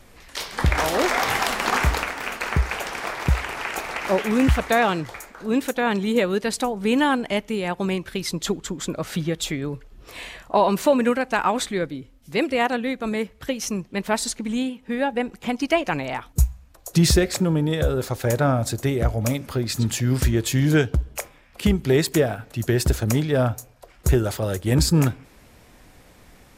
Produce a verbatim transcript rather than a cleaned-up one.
Og uden for døren, uden for døren lige herude, der står vinderen af D R Romanprisen to tusind og fireogtyve. Og om få minutter, der afslører vi, hvem det er, der løber med prisen. Men først så skal vi lige høre, hvem kandidaterne er. De seks nominerede forfattere til D R Romanprisen tyve fireogtyve. Kim Blæsbjerg, De bedste familier. Peder Frederik Jensen.